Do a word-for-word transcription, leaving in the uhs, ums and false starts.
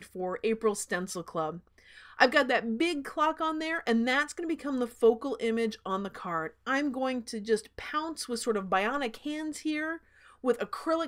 for April Stencil Club. I've got that big clock on there, and that's going to become the focal image on the card. I'm going to just pounce with sort of bionic hands here with acrylic